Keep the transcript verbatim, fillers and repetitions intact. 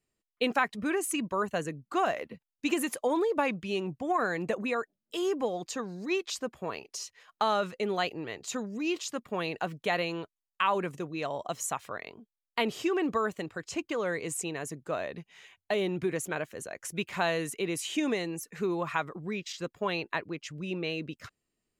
In fact, Buddhists see birth as a good because it's only by being born that we are able to reach the point of enlightenment, to reach the point of getting out of the wheel of suffering. And human birth in particular is seen as a good in Buddhist metaphysics because it is humans who have reached the point at which we may become